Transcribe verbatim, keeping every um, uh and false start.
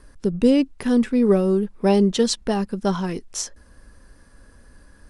The big country road ran just back of the heights.